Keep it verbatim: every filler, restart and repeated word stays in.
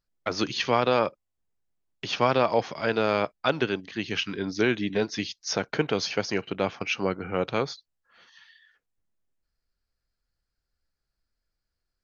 Also ich war da, ich war da auf einer anderen griechischen Insel, die nennt sich Zakynthos. Ich weiß nicht, ob du davon schon mal gehört hast.